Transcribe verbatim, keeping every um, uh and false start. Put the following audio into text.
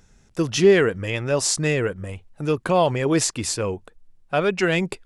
They'll jeer at me and they'll sneer at me, and they'll call me a whiskey soak. Have a drink?